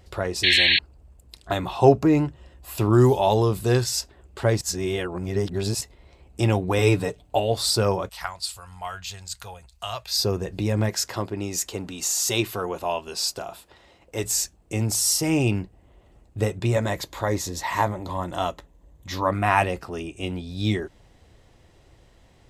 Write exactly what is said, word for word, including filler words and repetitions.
prices. And I'm hoping through all of this, prices in a way that also accounts for margins going up so that B M X companies can be safer with all of this stuff. It's insane that B M X prices haven't gone up dramatically in years.